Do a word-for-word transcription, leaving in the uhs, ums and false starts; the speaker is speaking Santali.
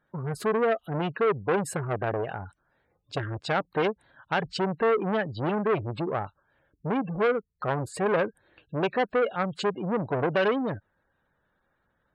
ᱦᱟᱹᱥᱩᱨᱩᱣᱟᱹ ᱟᱹᱱᱟᱹᱭᱠᱟᱹᱣ ᱵᱟᱹᱧ ᱥᱟᱦᱟᱣ ᱫᱟᱲᱮᱭᱟᱜᱼᱟ, ᱡᱟᱦᱟᱸ ᱪᱟᱯᱛᱮ ᱟᱨ ᱪᱤᱱᱛᱟᱹ ᱤᱧᱟᱹᱜ ᱡᱤᱭᱚᱱ ᱨᱮ ᱦᱤᱡᱩᱜᱼᱟ᱾ ᱢᱤᱫ ᱦᱚᱲ ᱠᱟᱣᱩᱱᱥᱮᱞᱚᱨ ᱞᱮᱠᱟᱛᱮ ᱟᱢ ᱪᱮᱫ ᱤᱧᱮᱢ ᱜᱚᱲᱚ ᱫᱟᱲᱮᱭᱟᱹᱧᱟ?